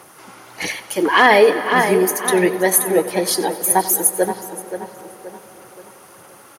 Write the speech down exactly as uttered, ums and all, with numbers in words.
Can I be used to request the location of a subsystem?